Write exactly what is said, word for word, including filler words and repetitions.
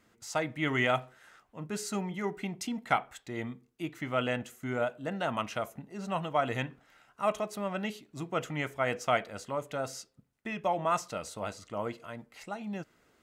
Siberia und bis zum European Team Cup, dem Äquivalent für Ländermannschaften, ist es noch eine Weile hin. Aber trotzdem haben wir nicht super turnierfreie Zeit. Es läuft das Bilbao Masters, so heißt es, glaube ich, ein kleines